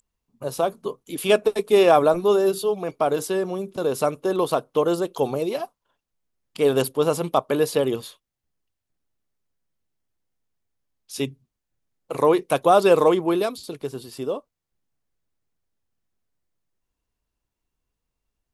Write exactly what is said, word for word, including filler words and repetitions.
Exacto. Y fíjate que hablando de eso, me parece muy interesante los actores de comedia que después hacen papeles serios. Sí, Robbie- ¿te acuerdas de Robbie Williams, el que se suicidó?